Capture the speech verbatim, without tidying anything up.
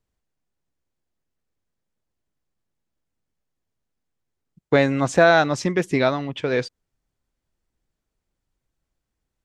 Pues no se ha, no se ha investigado mucho de eso.